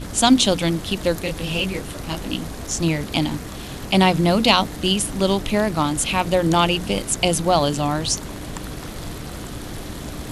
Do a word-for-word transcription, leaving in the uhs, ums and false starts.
Some children keep their good behavior for company, sneered Enna. And I've no doubt these little paragons have their naughty fits as well as ours.